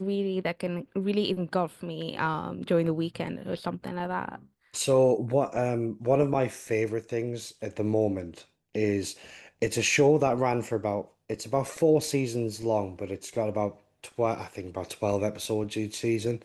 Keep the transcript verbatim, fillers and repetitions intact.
really that can really engulf me um during the weekend or something like that. So what um one of my favorite things at the moment is it's a show that ran for about it's about four seasons long, but it's got about twelve I think about twelve episodes each season.